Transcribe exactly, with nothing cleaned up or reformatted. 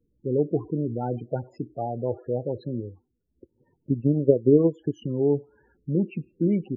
pela oportunidade de participar da oferta ao Senhor. Pedimos a Deus que o Senhor multiplique